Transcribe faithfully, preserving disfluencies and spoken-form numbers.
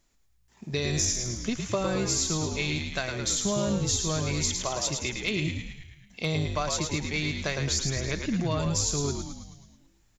Then simplify, so eight times one, this one is positive eight, and positive eight times negative one, so